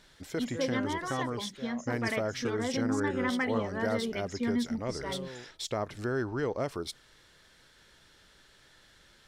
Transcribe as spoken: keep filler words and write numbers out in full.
fifty chambers of commerce, manufacturers, generators, oil and gas advocates, and others stopped very real efforts